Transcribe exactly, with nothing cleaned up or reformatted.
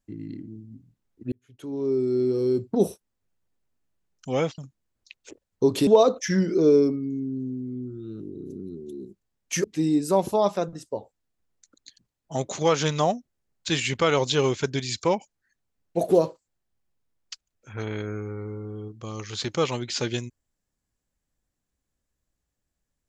Et il est plutôt euh, pour. Ouais. Ok. Toi, tu, euh, tu tes enfants à faire des sports. Encourager, non. Tu sais, je vais pas leur dire euh, faites de l'e-sport. Pourquoi? Euh, bah, je sais pas, j'ai envie que ça vienne